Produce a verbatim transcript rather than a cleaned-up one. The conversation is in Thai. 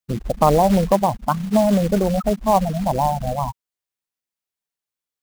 แต่ตอนแรกมึงก็บอกปะแม่มึงก็ดูไม่ค่อยชอบมันตั้งแต่แรกแล้วอะ